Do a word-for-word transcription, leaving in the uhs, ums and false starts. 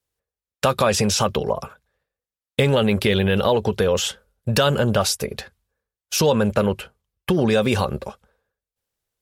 Takaisin Satulaan. Englanninkielinen alkuteos Done and Dusted. Suomentanut Tuuli ja Vihanto.